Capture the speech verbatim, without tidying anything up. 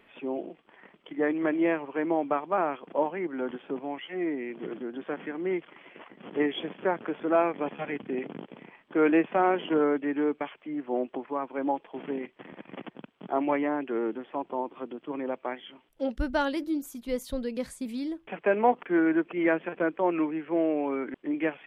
qu'il y a une manière vraiment barbare, horrible de se venger, de, de, de s'affirmer. Et j'espère que cela va s'arrêter, que les sages des deux parties vont pouvoir vraiment trouver un moyen de, de s'entendre, de tourner la page. On peut parler d'une situation de guerre civile ? Certainement que depuis un certain temps, nous vivons une guerre